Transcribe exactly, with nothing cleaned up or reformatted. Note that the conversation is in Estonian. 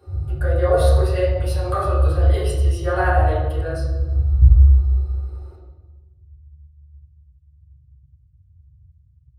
nutikaid ja oskusi, mis on kasutusel Eestis ja lääneriikides.